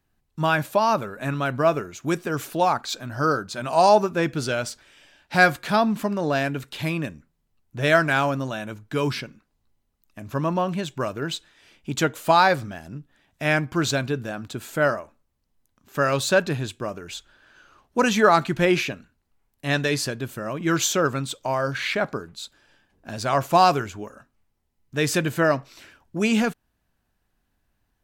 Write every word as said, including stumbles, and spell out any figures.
My father and my brothers, with their flocks and herds and all that they possess, have come from the land of Canaan. They are now in the land of Goshen. And from among his brothers he took five men and presented them to Pharaoh. Pharaoh said to his brothers, "What is your occupation?" And they said to Pharaoh, "Your servants are shepherds, as our fathers were." They said to Pharaoh, "We have